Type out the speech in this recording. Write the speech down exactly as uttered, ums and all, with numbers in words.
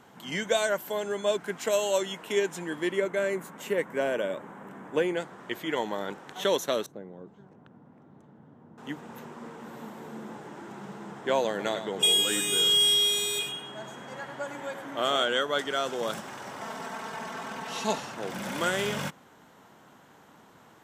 You got a fun remote control, all you kids and your video games? Check that out. Lena, if you don't mind, show us how this thing works. You, y'all are not going to believe this. All right, everybody get out of the way. Oh, man.